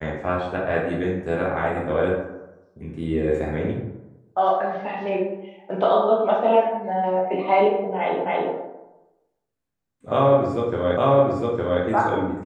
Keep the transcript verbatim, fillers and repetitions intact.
ما ينفعش لأ دي بنت، لأ عادي ده ولد. أنتِ فاهماني؟ آه، أنا فاهماك. أنت قصدك مثلًا في الحياة الاجتماعية. آه بالضبط، هو آه بالضبط، هو أكيد صح؟ سؤال